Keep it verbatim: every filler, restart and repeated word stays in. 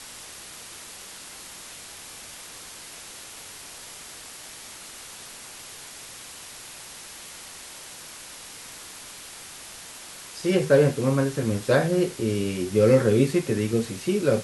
Sí, está bien, tú me mandas el mensaje y yo lo reviso y te digo si sí, lo